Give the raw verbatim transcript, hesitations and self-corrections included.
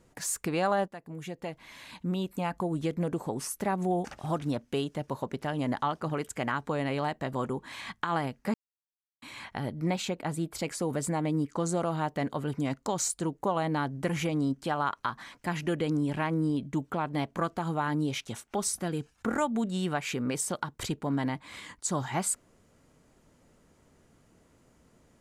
skvěle, tak můžete mít nějakou jednoduchou stravu, hodně pijte, pochopitelně nealkoholické nápoje, nejlépe vodu, ale dnešek a zítřek jsou ve znamení kozoroha, ten ovlivňuje kostru, kolena, držení těla a každodenní ranní důkladné protahování ještě v posteli probudí vaši mysl a připomene, co hezky